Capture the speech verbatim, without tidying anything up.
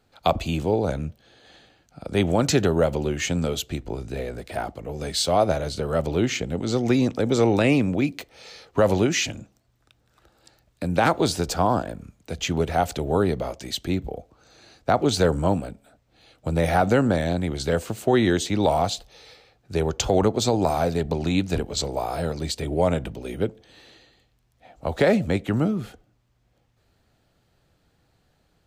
upheaval, and uh, they wanted a revolution, those people at the day of the Capitol. They saw that as their revolution. It was a lean, it was a lame, weak revolution. And that was the time that you would have to worry about these people. That was their moment. When they had their man, he was there for four years, he lost. They were told it was a lie. They believed that it was a lie, or at least they wanted to believe it. Okay, make your move.